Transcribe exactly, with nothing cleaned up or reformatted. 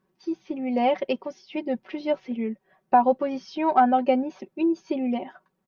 Multicellulaire est constitué de plusieurs cellules, par opposition à un organisme unicellulaire.